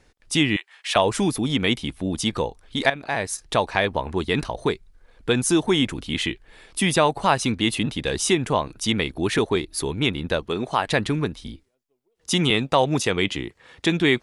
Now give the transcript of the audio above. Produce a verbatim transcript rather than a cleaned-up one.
近日，少数族裔媒体服务机构 E M S 召开网络研讨会。本次会议主题是聚焦跨性别群体的现状及美国社会所面临的文化战争问题。今年到目前为止，针对